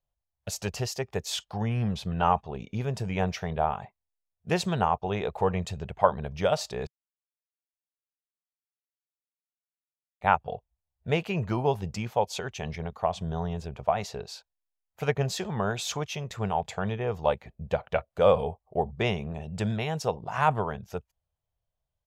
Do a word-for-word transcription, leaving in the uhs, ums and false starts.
a statistic that screams monopoly even to the untrained eye. This monopoly, according to the Department of Justice, Apple, making Google the default search engine across millions of devices. For the consumer, switching to an alternative like DuckDuckGo or Bing demands a labyrinth of